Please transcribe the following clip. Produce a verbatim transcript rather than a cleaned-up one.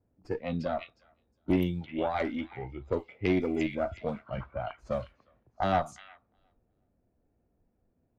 to end up being y equals. It's okay to leave that point like that. So, um,